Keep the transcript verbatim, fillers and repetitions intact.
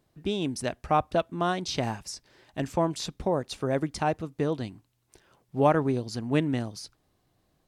beams that propped up mine shafts and formed supports for every type of building, water wheels and windmills,